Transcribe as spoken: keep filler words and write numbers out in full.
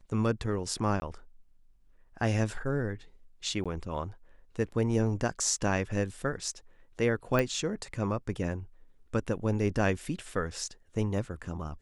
The mud turtle smiled. "I have heard," she went on, "that when young ducks dive head first, they are quite sure to come up again, but that when they dive feet first, they never come up."